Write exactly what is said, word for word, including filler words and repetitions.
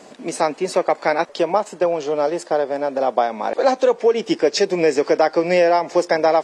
Mi s-a întins o capcană, chemat de un jurnalist care venea de la Baia Mare. Pe latură politică, ce Dumnezeu, că dacă nu eram fost candidat la